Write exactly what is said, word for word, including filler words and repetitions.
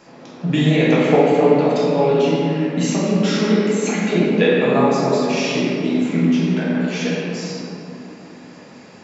Being at the forefront of technology is something truly exciting that allows us to shape in future directions.